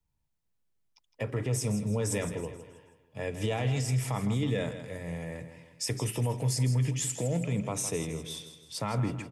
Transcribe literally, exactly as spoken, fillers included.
É porque, assim, um, um exemplo, é, viagens em família, é, você costuma conseguir muito desconto em passeios, sabe?